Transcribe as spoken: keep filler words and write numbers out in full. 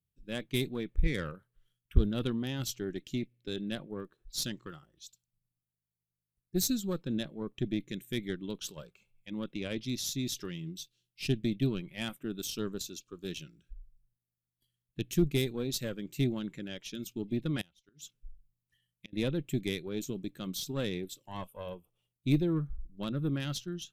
that gateway pair to another master to keep the network synchronized. This is what the network to be configured looks like, and what the I G C streams should be doing after the service is provisioned. The two gateways having T one connections will be the masters, and the other two gateways will become slaves off of either one of the masters